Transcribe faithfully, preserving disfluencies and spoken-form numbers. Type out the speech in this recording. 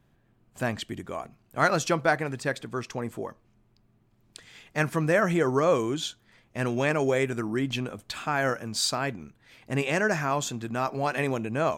Thanks be to God. All right, let's jump back into the text of verse twenty-four. And from there he arose and went away to the region of Tyre and Sidon. And he entered a house and did not want anyone to know.